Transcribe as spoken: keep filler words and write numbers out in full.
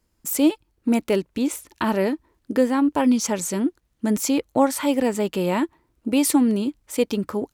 से मेटेलपिस आरो गोजाम फार्निचारजों मोनसे अर सायग्रा जायगाया बे समनि सेटिंखौ